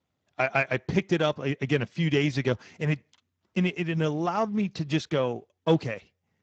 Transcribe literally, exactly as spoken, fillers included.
I, I picked it up again a few days ago, and it and it, it allowed me to just go, okay,